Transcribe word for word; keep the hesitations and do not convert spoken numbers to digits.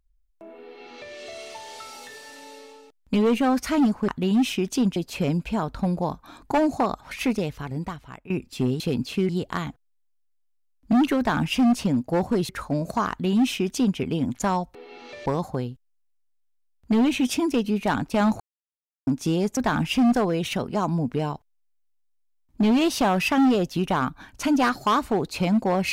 纽约州参议会临时禁止全票通过恭贺世界法人大法日决选区议案。民主党申请国会重划临时禁止令遭驳回。纽约市清洁局长将整洁阻挡砷作为首要目标。纽约小商业局长参加华府全国